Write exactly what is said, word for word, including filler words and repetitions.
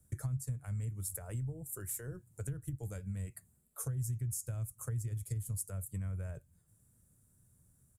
the content I made was valuable for sure, but there are people that make crazy good stuff, crazy educational stuff, you know, that